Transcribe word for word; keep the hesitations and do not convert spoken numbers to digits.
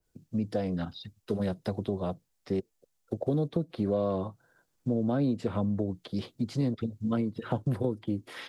みたいな仕事もやったことがあって、そこの時は、もう毎日繁忙期、一年とも毎日繁忙期